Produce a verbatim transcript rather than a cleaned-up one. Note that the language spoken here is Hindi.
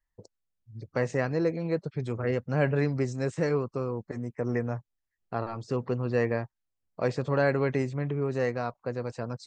जब पैसे आने लगेंगे तो फिर जो भाई अपना ड्रीम बिजनेस है वो तो ओपन ही कर लेना, आराम से ओपन हो जाएगा। और इससे थोड़ा एडवर्टीजमेंट भी हो जाएगा आपका, जब अचानक